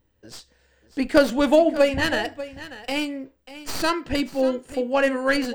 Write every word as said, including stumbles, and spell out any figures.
because we've all been in it, and some people, for whatever reason,